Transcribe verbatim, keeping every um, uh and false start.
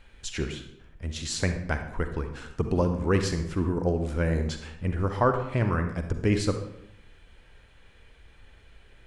and she sank back quickly, the blood racing through her old veins, and her heart hammering at the base of